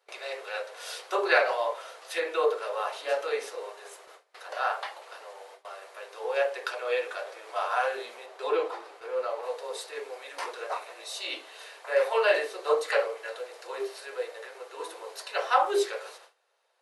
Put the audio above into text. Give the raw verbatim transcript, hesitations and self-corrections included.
いけないのかなと。特にあの船頭とかは日雇い層ですからあの、まあ、やっぱりどうやって金を得るかっていう、まあ、ある意味努力のようなものを通しても見ることができるし、本来ですとどっちかの港に統一すればいいんだけども、どうしても月の半分しか稼